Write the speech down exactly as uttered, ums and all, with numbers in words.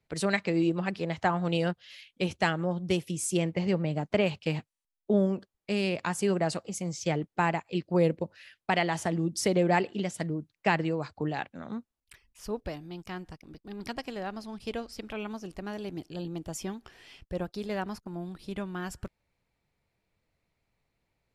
personas que vivimos aquí en Estados Unidos estamos deficientes de omega tres, que es un eh, ácido graso esencial para el cuerpo, para la salud cerebral y la salud cardiovascular, ¿no? Súper, me encanta. Me encanta que le damos un giro, siempre hablamos del tema de la alimentación, pero aquí le damos como un giro más